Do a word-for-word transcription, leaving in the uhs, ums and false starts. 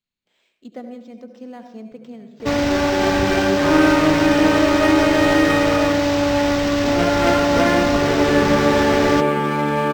Y también siento que la gente que enseña